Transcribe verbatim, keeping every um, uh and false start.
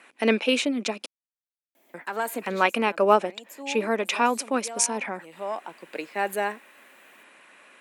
An impatient ejaculation, and like an echo of it, she heard a child's voice beside her.